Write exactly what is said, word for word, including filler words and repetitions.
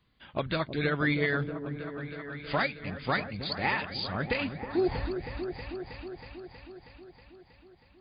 Abducted every year. Frightening, frightening stats, aren't they? Whew.